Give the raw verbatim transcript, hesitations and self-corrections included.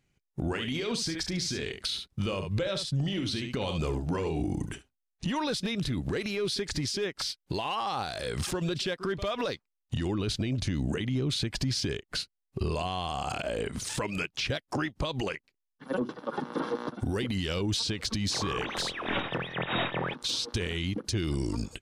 Radio sixty-six, the best music on the road. You're listening to Radio sixty-six, live from the Czech Republic. You're listening to Radio sixty-six, live from the Czech Republic. Radio sixty-six. Stay tuned.